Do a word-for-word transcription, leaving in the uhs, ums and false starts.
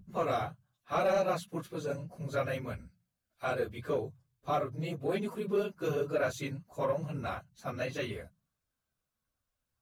हरा हारा राजपुतफोरजों खुंजानायमोन आरो बिखौ भारतनि बयनिख्रुइबो गोहो गोरासिन खरं होनना साननाय जायो।